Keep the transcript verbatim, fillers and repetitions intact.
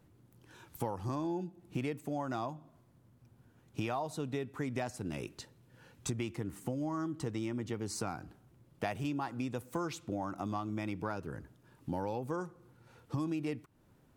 For whom he did foreknow, he also did predestinate to be conformed to the image of his Son, that he might be the firstborn among many brethren. Moreover, whom he did